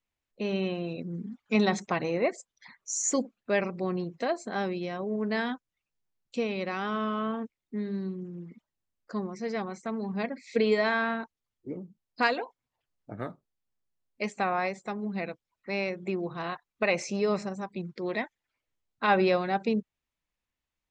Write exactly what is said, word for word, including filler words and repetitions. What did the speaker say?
eh, en las paredes, súper bonitas. Había una que era, mm, ¿cómo se llama esta mujer? Frida Kahlo. Ajá. Estaba esta mujer eh, dibujada, preciosa esa pintura. Había una pintura.